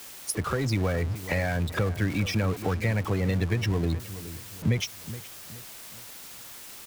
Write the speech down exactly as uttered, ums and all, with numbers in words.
the crazy way and go through each note organically and individually. Make